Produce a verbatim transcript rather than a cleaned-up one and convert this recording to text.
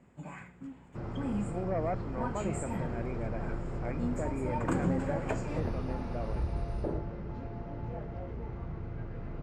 Muga bat normalizatzen ari gara, agintarien esanetan ez omen dago.